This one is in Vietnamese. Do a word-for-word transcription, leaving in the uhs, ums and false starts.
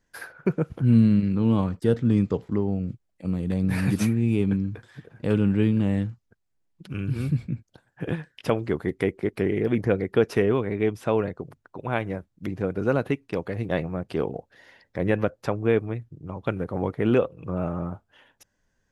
Ừm, đúng rồi, chết liên tục luôn. Dạo này đang dính cái game Elden Ring nè. Ừ. Trong kiểu cái cái cái cái bình thường cái cơ chế của cái game show này cũng cũng hay nhỉ. Bình thường tôi rất là thích kiểu cái hình ảnh mà kiểu cái nhân vật trong game ấy nó cần phải có một cái lượng ờ,